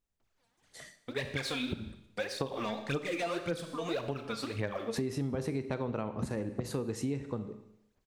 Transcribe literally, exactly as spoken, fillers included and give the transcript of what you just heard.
Creo que es peso, el peso, no, creo que hay ganado el peso plomo y va por el peso ligero, algo así. Sí, sí, me parece que está contra. O sea, el peso que sigue es con-